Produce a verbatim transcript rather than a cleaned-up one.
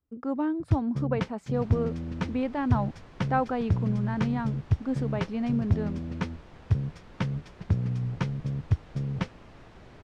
गोबां सम होबाय थासेयावबो बे दानाव दावगायैखौ नुनानै आं गोसो बायग्लिनाय मोन्दों।